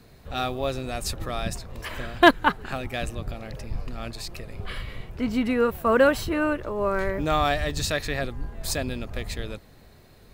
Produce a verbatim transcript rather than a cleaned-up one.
I wasn't that surprised with uh, how the guys look on our team. No, I'm just kidding. Did you do a photo shoot or? No, I, I just actually had to send in a picture that